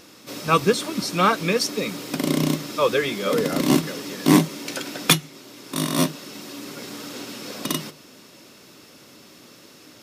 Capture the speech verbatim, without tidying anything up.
Now this one's not misting. Oh, there you go. Oh, yeah, I've got to get it.